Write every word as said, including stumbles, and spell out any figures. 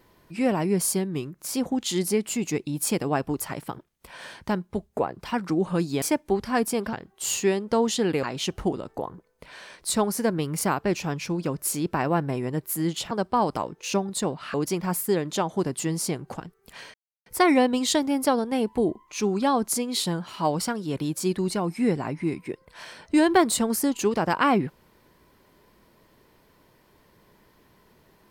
越来越鲜明，几乎直接拒绝一切的外部采访。但不管他如何演，这些不太健康全都是流还是曝了光。琼斯的名下被传出有几百万美元的资产的报道，终究流进他私人账户的捐献款。在人民圣殿教的内部，主要精神好像也离基督教越来越远。原本琼斯主打的爱与